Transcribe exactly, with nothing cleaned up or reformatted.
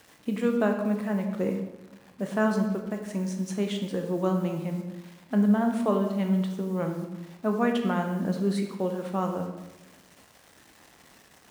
He drew back mechanically, a thousand perplexing sensations overwhelming him, and the man followed him into the room, a white man, as Lucy called her father.